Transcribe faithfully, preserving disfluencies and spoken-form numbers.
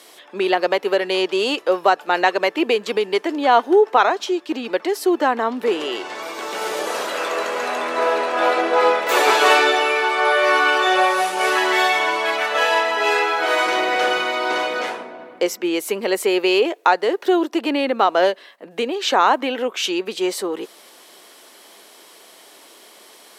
මීළඟ මැතිවරණයේදී වත්මන් අගමැති බෙන්ජමින් නෙතන්යාහු පරාජය කිරීමට සූදානම් වේ. එස් බී එස් සිංහල සේවයේ අද ප්‍රවෘත්ති ගෙනෙන මම දිනේෂා දිල්රුක්ෂි විජේසූරි.